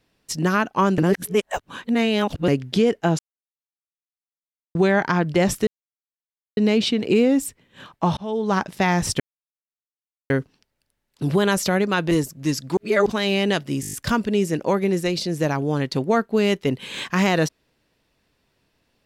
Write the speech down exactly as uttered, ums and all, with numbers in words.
It's not on the next now, but get us where our destination is a whole lot faster. When I started my business, this year plan of these companies and organizations that I wanted to work with, and I had a